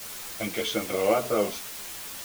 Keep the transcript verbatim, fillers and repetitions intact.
en què se'n relata els